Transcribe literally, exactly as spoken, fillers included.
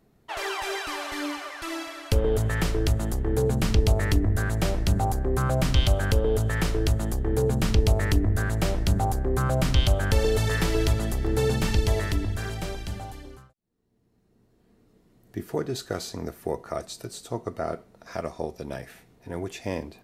Before discussing the four cuts, let's talk about how to hold the knife and in which hand.